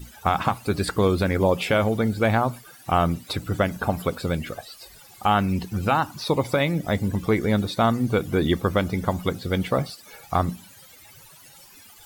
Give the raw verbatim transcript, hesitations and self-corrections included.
uh, have to disclose any large shareholdings they have um, to prevent conflicts of interest. And that sort of thing, I can completely understand that, that you're preventing conflicts of interest. Um,